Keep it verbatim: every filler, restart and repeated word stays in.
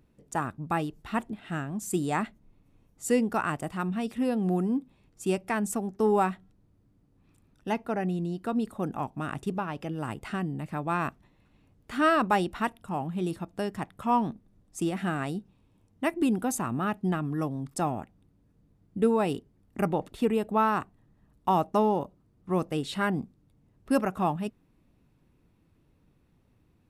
จากใบพัดหางเสียซึ่งก็อาจจะทำให้เครื่องหมุนเสียการทรงตัวและกรณีนี้ก็มีคนออกมาอธิบายกันหลายท่านนะคะว่าถ้าใบพัดของเฮลิคอปเตอร์ขัดข้องเสียหายนักบินก็สามารถนำลงจอดด้วยระบบที่เรียกว่าออโต้โรเทชันเพื่อประคองให้